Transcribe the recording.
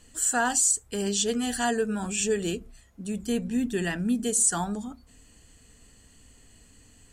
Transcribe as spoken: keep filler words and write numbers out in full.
La surface est généralement gelée du début de la mi-décembre.